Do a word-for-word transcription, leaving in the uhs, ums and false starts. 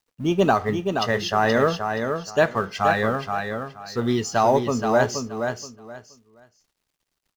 liegen auch in liegen Cheshire, Cheshire, Staffordshire, Staffordshire sowie South und West. West.